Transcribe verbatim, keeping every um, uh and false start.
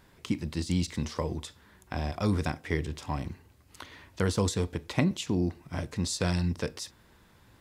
keep the disease controlled uh, over that period of time. There is also a potential uh, concern that